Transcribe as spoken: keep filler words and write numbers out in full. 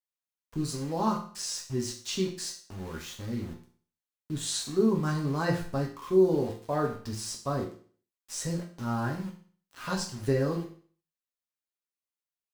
whose locks his cheeks o'ershade, who slew my life by cruel hard despite, said I, hast veiled